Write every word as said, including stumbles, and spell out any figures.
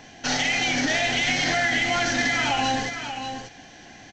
Any pit, anywhere he wants to go.